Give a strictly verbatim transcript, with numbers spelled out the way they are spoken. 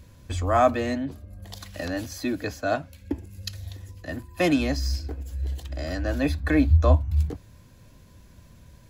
There's Robin, and then Tsukasa, then Phineas, and then there's Kirito,